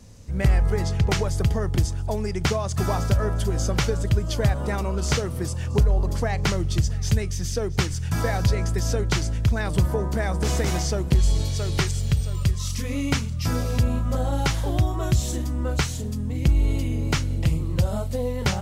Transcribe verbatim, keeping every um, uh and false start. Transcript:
Mad rich, but what's the purpose? Only the gods can watch the earth twist. I'm physically trapped down on the surface with all the crack merchants, snakes and serpents, foul jakes that searches, clowns with four pounds. This ain't a circus. Circus, circus. Street dreamer, oh mercy, mercy me. Ain't nothing I